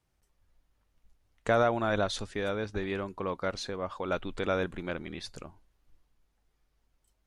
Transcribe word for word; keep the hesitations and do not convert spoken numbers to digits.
Cada una de las sociedades debieron colocarse bajo la tutela del primer ministro.